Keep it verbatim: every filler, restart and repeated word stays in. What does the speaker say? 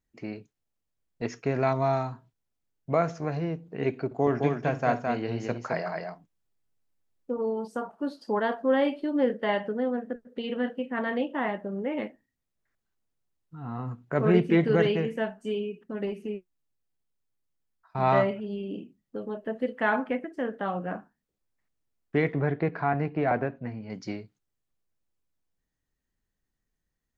थी। इसके अलावा बस वही एक कोल्ड ड्रिंक था साथ में, यही सब खाया आया हूँ। तो सब कुछ थोड़ा थोड़ा ही क्यों मिलता है तुम्हें? मतलब पेट भर के खाना नहीं खाया तुमने? हाँ, कभी थोड़ी सी पेट भर तुरई के। की सब्जी, थोड़ी सी हाँ, दही, तो मतलब फिर काम कैसे चलता होगा? पेट भर के खाने की आदत नहीं है जी।